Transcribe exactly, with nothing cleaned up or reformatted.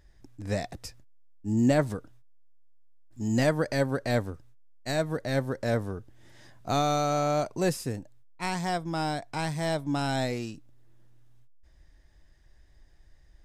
that never, never, ever, ever, ever, ever, ever. Uh, listen, I have my, I have my,